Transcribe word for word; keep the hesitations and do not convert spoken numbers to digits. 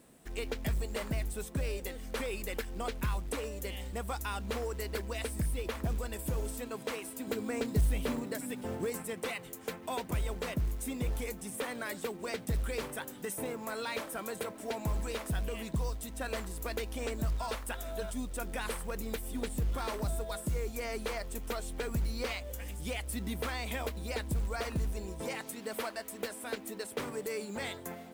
It evidence was graded, graded, not outdated, never outmoded. The West you say, I'm gonna throw sin of days to remain the same. Hugh the sick, raise the dead, all by your wet. Syndicate designer, your wet the greater. The same my lifetime as the poor man rater. Though we go to challenges, but they can't alter. The truth of gas where they infuse the power. So I say, yeah, yeah, to prosperity, yeah. Yeah, to divine health, yeah, to right living, yeah, to the Father, to the Son, to the Spirit, amen.